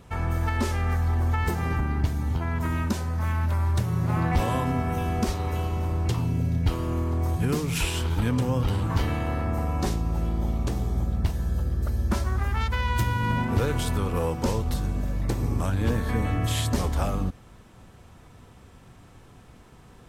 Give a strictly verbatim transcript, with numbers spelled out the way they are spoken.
On już nie młody, lecz do roboty ma niechęć totalna.